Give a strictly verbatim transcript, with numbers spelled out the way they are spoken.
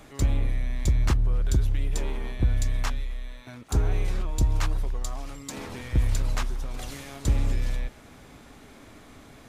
But it's be hating, and I ain't know, fuck around and made it. Can't wait to tell me I made it.